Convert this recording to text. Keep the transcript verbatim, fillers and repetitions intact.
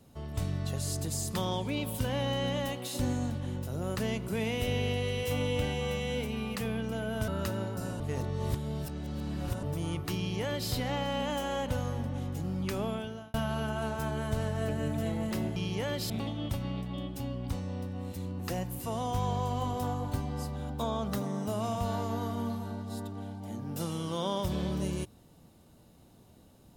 Just a small reflection of a greater love. Let me be a shadow in your life, be a shadow that falls on the lost and the lonely.